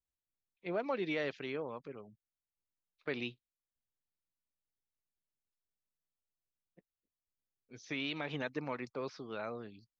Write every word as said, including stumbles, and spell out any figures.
Igual moriría de frío, ¿va? Pero feliz. Sí, imagínate morir todo sudado y